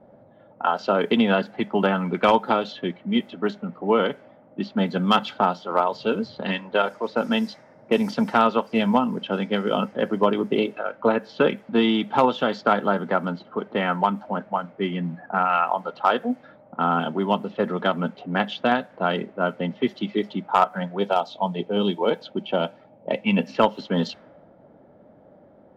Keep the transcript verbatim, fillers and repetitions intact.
Uh, so any of those people down in the Gold Coast who commute to Brisbane for work, this means a much faster rail service. And, uh, of course, that means getting some cars off the M one, which I think everyone, everybody would be uh, glad to see. The Palaszczuk State Labor government's put down one point one billion dollars uh, on the table. Uh, we want the federal government to match that. They, they've been fifty-fifty partnering with us on the early works, which are, in itself has been a